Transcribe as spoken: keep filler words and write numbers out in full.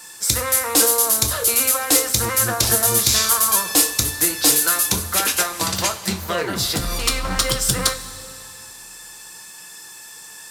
E vai descendo até o chão. Deite na boca, dá uma volta e vai no chão. E vai descendo.